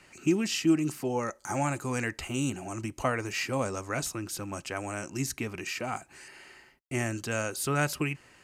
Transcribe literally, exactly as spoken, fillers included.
He was shooting for, I want to go entertain. I want to be part of the show. I love wrestling so much. I want to at least give it a shot. And uh, so that's what he